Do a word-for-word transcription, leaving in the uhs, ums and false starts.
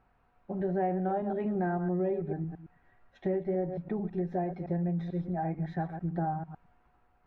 Unter seinem neuen Ringnamen Raven stellte er die dunkle Seite der menschlichen Eigenschaften dar.